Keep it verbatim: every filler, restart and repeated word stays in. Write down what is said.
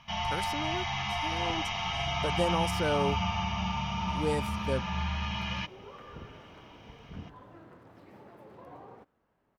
personal account, but then also with the